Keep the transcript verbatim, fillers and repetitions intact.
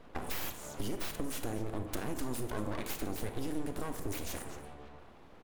Jetzt umsteigen und dreitausend Euro extra für Ihren gebrauchten sichern.